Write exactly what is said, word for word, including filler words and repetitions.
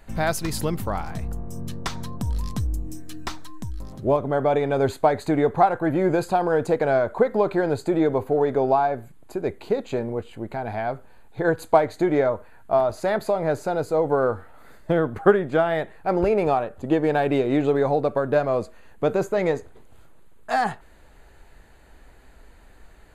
Capacity Slim Fry. Welcome everybody, another Spike Studio product review. This time we're going to take a quick look here in the studio before we go live to the kitchen, which we kind of have here at Spike Studio. Uh, Samsung has sent us over their pretty giant, I'm leaning on it to give you an idea. Usually we hold up our demos, but this thing is, ah,